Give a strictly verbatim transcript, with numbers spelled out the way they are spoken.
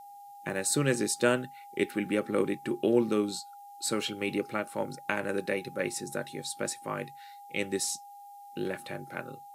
And as soon as it's done, it will be uploaded to all those social media platforms and other databases that you have specified in this left-hand panel.